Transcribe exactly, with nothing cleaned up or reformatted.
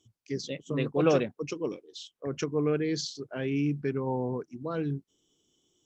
que son de, de colores. Ocho, ocho colores. Ocho colores ahí, pero igual